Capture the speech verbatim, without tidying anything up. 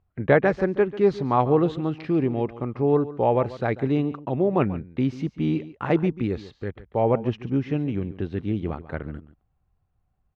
Data centre کِس ماحولس منٛز چھُ ریموٹ کنٹرول پاور سائیکلنگ عموٗمن T C P I B P یَس پٮ۪ٹھ پاور ڈسٹریبیوشن یونٹہِ ذٔریعہٕ یِوان کرنہٕ۔